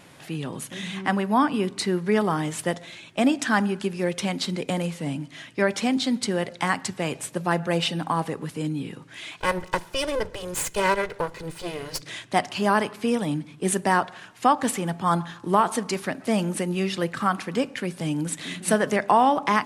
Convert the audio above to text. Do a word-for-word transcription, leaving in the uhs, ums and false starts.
feels. Mm-hmm. And we want you to realize that anytime you give your attention to anything, your attention to it activates the vibration of it within you. And a feeling of being scattered or confused, that chaotic feeling, is about focusing upon lots of different things, and usually contradictory things, mm-hmm. so that they're all acting